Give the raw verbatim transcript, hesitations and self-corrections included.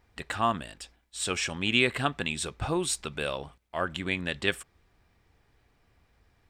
To comment, social media companies opposed the bill, arguing that different